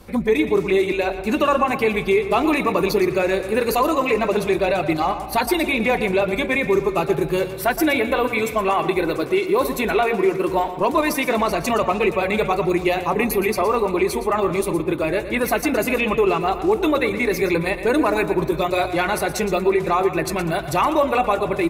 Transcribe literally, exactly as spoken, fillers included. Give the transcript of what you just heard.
பெரிய பொறுப்புலயே இல்ல. இது தொடர்பான கேள்விக்கு கங்குலி இப்ப பதில் சொல்லியிருக்காரு. இதற்கு சௌரவ் கங்குலி என்ன பதில் சொல்லியிருக்காரு அப்படின்னா, சச்சினுக்கு இந்தியா டீம்ல மிகப்பெரிய பொறுப்பு காத்துட்டு இருக்கு. சச்சினை எந்த அளவுக்கு யூஸ் பண்ணலாம் அப்படிங்கறத பத்தி யோசிச்சு நல்லாவே முடிவெடுத்திருக்கோம். ரொம்பவே சீக்கிரமா சச்சினோட பங்களிப்பை நீங்க பார்க்க போறீங்க அப்படின்னு சொல்லி சௌரவ் கங்குலி சூப்பரான ஒரு நியூஸ் கொடுத்திருக்காரு. இது சச்சின் ரசிகர்கள் மட்டும் இல்லாம ஒட்டுமொத்த இந்திய ரசிகர்களுமே பெரும் வரவேற்பு கொடுத்திருக்காங்க. ஏன்னா சச்சின், கங்குலி, டிராவிட், லட்சுமணன் ஜாம்பவான்களா பார்க்கப்பட்ட